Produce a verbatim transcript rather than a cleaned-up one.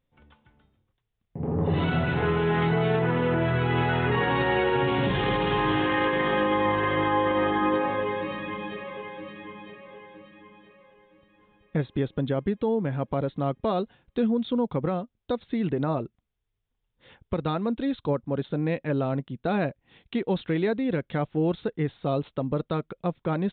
S B S Punjabi ਤੋਂ ਮੈਂ ਹਾਂ ਪਾਰਸ ਨਾਗਪਾਲ ਤੇ ਹੁਣ ਸੁਣੋ ਖਬਰਾਂ ਤਫਸੀਲ ਦੇ ਨਾਲ। ਪ੍ਰਧਾਨ ਮੰਤਰੀ ਸਕਾਟ ਮੋਰਿਸਨ ਨੇ ਐਲਾਨ ਕੀਤਾ ਹੈ ਕਿ ਆਸਟ੍ਰੇਲੀਆ ਦੀ ਰੱਖਿਆ ਫੋਰਸ ਇਸ ਸਾਲ ਸਤੰਬਰ ਤੱਕ ਅਫਗਾਨਿਸਤਾਨ